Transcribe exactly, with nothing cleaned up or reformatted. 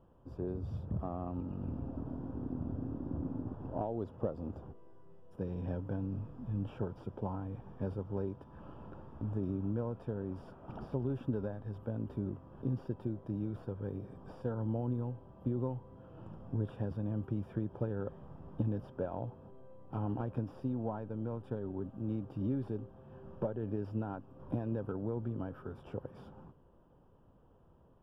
is um, always present. They have been in short supply as of late. The military's solution to that has been to institute the use of a ceremonial bugle, which has an M P three player in its bell. Um, I can see why the military would need to use it, but it is not and never will be my first choice.